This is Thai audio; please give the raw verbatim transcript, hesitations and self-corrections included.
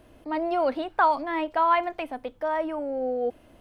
มันอยู่ที่โต๊ะไงก้อยมันติดสติกเกอร์อยู่